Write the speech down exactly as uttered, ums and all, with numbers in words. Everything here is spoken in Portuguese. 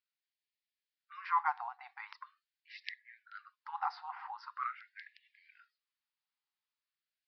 Um jogador de beisebol está empregando toda a sua força para jogar em uma carreira.